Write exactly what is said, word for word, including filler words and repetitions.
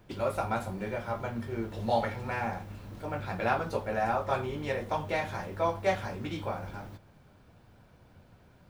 แล้วสามารถสำนึกครับมันคือผมมองไปข้างหน้าก็มันผ่านไปแล้วมันจบไปแล้วตอนนี้มีอะไรต้องแก้ไขก็แก้ไขไม่ดีกว่านะครับ